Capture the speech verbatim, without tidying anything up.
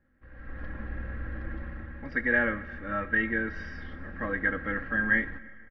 Once I get out of uh, Vegas, I'll probably get a better frame rate.